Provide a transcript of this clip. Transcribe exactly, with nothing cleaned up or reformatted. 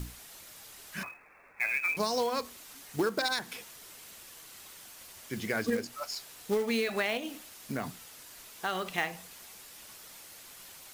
Follow up. We're back. Did you guys were, miss us? Were we away? No. Oh, okay.